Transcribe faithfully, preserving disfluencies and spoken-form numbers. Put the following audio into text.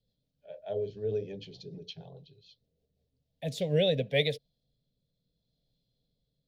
I was really interested in the challenges. And so really the biggest